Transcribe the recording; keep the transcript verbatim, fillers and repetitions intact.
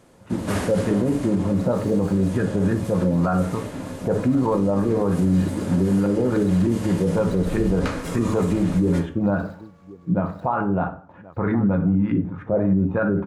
Certamente il contatto con la presidenza primato, capivo il lavoro di, il lavoro di che è potuto accedere senza dirgli nessuna una falla prima di far iniziare